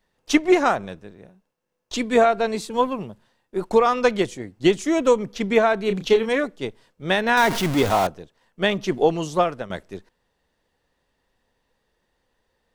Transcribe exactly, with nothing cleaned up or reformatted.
Kibiha nedir ya? Kibiha'dan isim olur mu? E, Kur'an'da geçiyor. Geçiyor da o kibiha diye bir kelime yok ki. Menakibihadır. Menkib omuzlar demektir.